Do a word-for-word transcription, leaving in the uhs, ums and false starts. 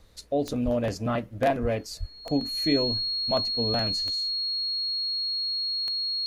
also known as night bannerets, could fill multiple lances.